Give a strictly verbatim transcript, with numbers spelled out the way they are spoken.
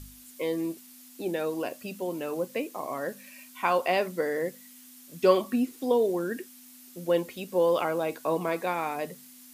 and, you know, let people know what they are. However, don't be floored when people are like, oh my God,